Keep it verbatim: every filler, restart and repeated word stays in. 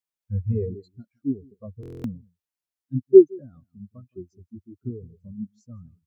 Her hair was cut short above her forehead, and pushed out in bunches of little curls on each side.